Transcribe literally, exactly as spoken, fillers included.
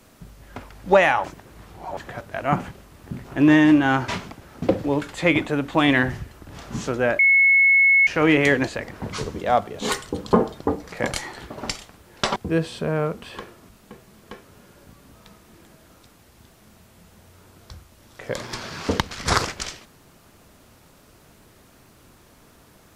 Well, I'll cut that off. And then uh, we'll take it to the planer so that I'll show you here in a second. It'll be obvious. Okay. This out. Okay.